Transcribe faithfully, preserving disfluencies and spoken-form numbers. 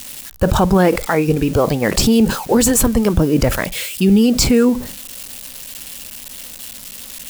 the public? Are you going to be building your team? Or is it something completely different? You need to